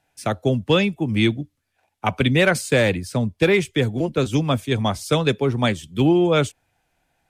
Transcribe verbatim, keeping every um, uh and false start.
Acompanhe comigo. A primeira série são três perguntas, uma afirmação, depois mais duas,